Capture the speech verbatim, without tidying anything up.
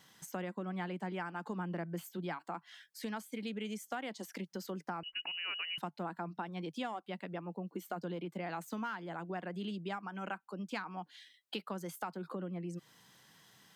storia coloniale italiana come andrebbe studiata. Sui nostri libri di storia c'è scritto soltanto fatto la campagna di Etiopia, che abbiamo conquistato l'Eritrea e la Somalia, la guerra di Libia, ma non raccontiamo che cosa è stato il colonialismo